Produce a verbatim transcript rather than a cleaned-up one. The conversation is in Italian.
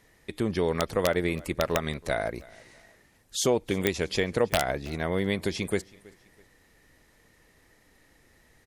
mette un giorno a trovare venti parlamentari. Sotto invece a centro pagina, Movimento cinque Stelle